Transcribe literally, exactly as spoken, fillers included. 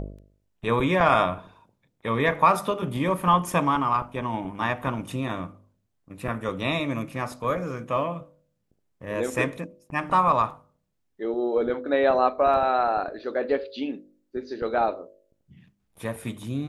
Eu ia, eu ia quase todo dia, o final de semana lá, porque não, na época não tinha, não tinha videogame, não tinha as coisas, então Eu é, lembro que sempre, sempre tava lá. eu, eu lembro que nós ia lá pra jogar Jeff Jean. Não sei se você jogava. Jeff Dean,